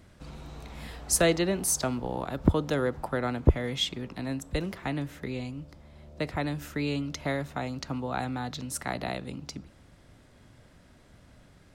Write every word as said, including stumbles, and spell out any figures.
So I didn't stumble. I pulled the ripcord on a parachute, and it's been kind of freeing. The kind of freeing, terrifying tumble I imagine skydiving to be.